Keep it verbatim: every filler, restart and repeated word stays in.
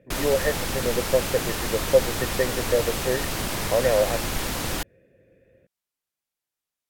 You're hesitant of the prospect this is a positive thing to tell the truth? Oh no, I...